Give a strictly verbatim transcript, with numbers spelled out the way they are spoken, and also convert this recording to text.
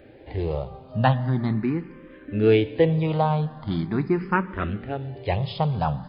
Thưa, nay ngươi nên biết, người tin Như Lai thì đối với pháp thậm thâm chẳng sanh lòng,